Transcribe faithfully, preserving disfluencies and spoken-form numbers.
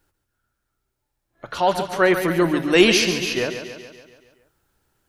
A call to pray for your relationship.